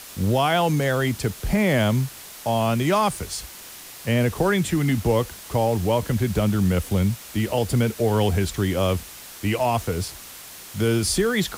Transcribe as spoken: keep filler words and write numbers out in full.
while married to Pam on The Office. And according to a new book called Welcome to Dunder Mifflin, The Ultimate Oral History of The Office, the series